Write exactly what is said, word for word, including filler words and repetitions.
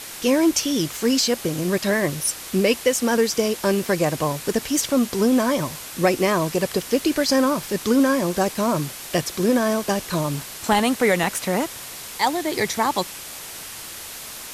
Guaranteed free shipping and returns. Make this Mother's Day unforgettable with a piece from Blue Nile. Right now, get up to fifty percent off at Blue Nile dot com. That's Blue Nile dot com. Planning for your next trip? Elevate your travel